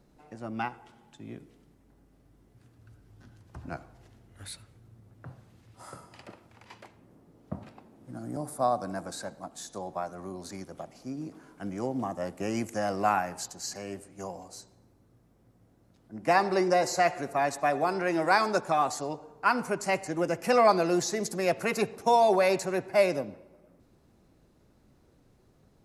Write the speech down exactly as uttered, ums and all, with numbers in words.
is a map to you? No. No, sir. You know, your father never set much store by the rules either, but he and your mother gave their lives to save yours. And gambling their sacrifice by wandering around the castle, unprotected, with a killer on the loose, seems to me a pretty poor way to repay them.